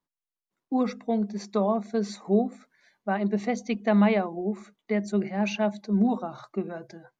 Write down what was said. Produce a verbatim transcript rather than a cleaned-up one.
Ursprung des Dorfes Hof war ein befestigter Meierhof, der zur Herrschaft Murach gehörte.